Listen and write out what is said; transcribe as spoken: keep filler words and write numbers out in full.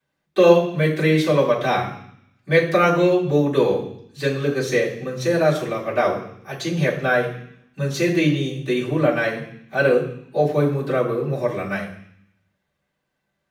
ट मैत्री सल'बाथा मेट्रागो बौड' जों लोगोसे मोनसे राजउलाफादाव आथिं हेबनाय, मोनसे दैनि दैहु लानाय आरो अभय मुद्राबो महर लानाय।